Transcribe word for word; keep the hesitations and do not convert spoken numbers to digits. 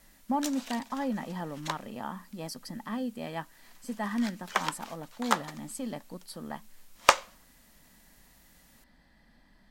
Mä oon nimittäin aina ihaillut Mariaa, Jeesuksen äitiä, ja sitä hänen tapansa olla kuuliainen sille kutsulle,